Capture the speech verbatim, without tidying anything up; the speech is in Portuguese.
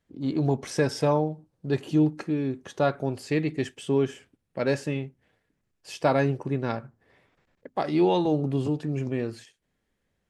e uma percepção daquilo que, que está a acontecer e que as pessoas parecem se estar a inclinar. Epá, eu ao longo dos últimos meses